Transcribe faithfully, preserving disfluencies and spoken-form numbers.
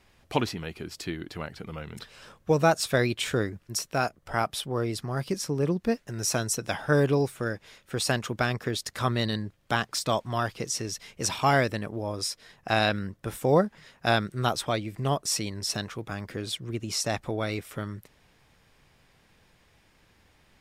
policymakers to, to act at the moment. Well, that's very true. And that perhaps worries markets a little bit in the sense that the hurdle for, for central bankers to come in and backstop markets is is higher than it was um, before. Um, and that's why you've not seen central bankers really step away from